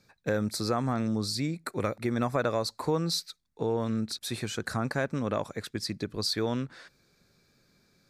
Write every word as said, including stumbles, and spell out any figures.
ähm, Zusammenhang Musik oder gehen wir noch weiter raus, Kunst und psychische Krankheiten oder auch explizit Depressionen.